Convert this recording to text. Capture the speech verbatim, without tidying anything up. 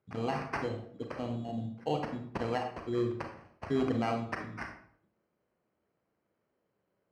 Blackbird become an important directly to the mountains.